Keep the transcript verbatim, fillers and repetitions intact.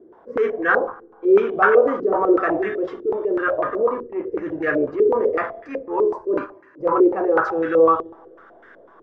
না এই বাংলাদেশ জার্মান কারিগরি প্রশিক্ষণ কেন্দ্রের অটোমোটিভ ট্রেড থেকে যদি আমি যে কোনো একটি কোর্স করি, যেমন এখানে আছে হলো